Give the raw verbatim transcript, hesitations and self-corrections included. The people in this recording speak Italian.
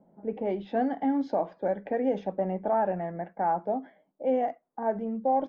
Application è un software che riesce a penetrare nel mercato e ad imporsi